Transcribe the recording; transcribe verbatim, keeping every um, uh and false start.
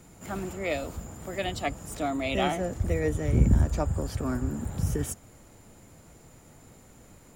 coming through. We're going to check the storm radar. There's a, there is a uh, tropical storm system.